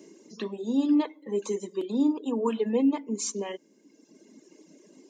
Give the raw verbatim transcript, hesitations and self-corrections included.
Dduyin d tedblin iwulmen n snat.